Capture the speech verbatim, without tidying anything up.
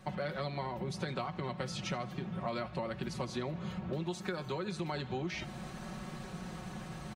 Era uma, um stand-up, uma peça de teatro aleatória que eles faziam. Um dos criadores do Maribush